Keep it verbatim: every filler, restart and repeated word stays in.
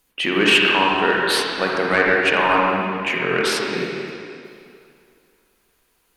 Jewish converts, like the writer John Jurisley.